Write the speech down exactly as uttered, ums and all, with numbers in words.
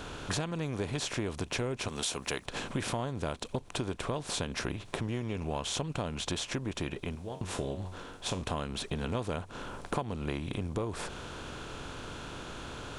Examining the history of the Church on the subject, we find that up to the twelfth century, communion was sometimes distributed in one form, sometimes in another, commonly in both.